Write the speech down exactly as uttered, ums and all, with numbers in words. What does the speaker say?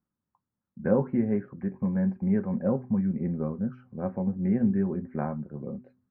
België heeft op dit moment meer dan elf miljoen inwoners, waarvan het merendeel in Vlaanderen woont.